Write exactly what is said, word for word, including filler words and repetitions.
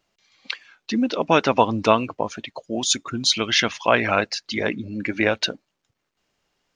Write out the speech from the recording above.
Die Mitarbeiter waren dankbar für die große künstlerische Freiheit, die er ihnen gewährte.